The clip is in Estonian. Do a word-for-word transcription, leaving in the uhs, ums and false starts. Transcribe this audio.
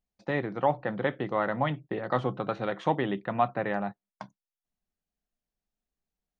investeerida rohkem trepikoja remonti ja kasutada selleks sobilikke materjale.